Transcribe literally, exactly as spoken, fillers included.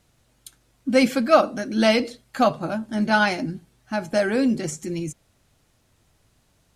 They forgot that lead, copper, and iron have their own destinies.